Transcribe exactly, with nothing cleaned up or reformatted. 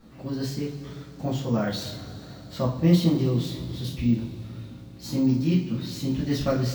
Coisa-se consolar-se. Só penso em Deus, suspiro. Se medito, sinto desfalecer.